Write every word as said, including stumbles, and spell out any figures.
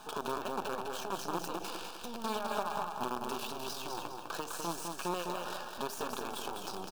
de la notion juridique. Il n'y a pas de définition précise, claire de cette notion